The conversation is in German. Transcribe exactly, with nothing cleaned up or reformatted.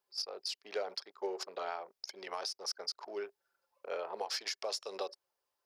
als Spieler im Trikot. Von daher finden die meisten das ganz cool. Äh, haben auch viel Spaß dann da